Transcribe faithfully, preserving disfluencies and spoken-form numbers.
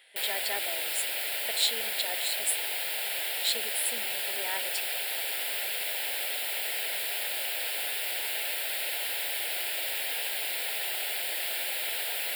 to judge others, but she had judged herself. She had seen the reality.